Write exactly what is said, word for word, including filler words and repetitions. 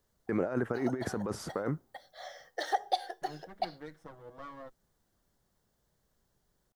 من الاهلي فريق بيكسب بس، فاهم؟ مش فكرة بيكسب والله.